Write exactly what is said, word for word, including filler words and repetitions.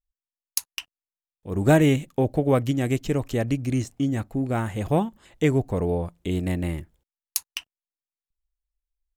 Ũrugarĩ ũkũgwa nginya gĩkĩro kĩa degrees inya kuga heho ĩgũkorwo ĩnene.